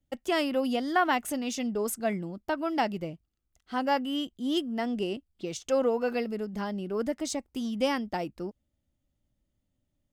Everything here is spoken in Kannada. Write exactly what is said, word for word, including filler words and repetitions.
ಅಗತ್ಯ ಇರೋ ಎಲ್ಲಾ ವ್ಯಾಕ್ಸಿನೇಷನ್ ಡೋಸ್‌ಗಳ್ನೂ ತಗೊಂಡಾಗಿದೆ. ಹಾಗಾಗಿ ಈಗ್ ನಂಗೆ ಎಷ್ಟೋ ರೋಗಗಳ್ ವಿರುದ್ಧ ನಿರೋಧಕ ಶಕ್ತಿ ಇದೆ ಅಂತಾಯ್ತು.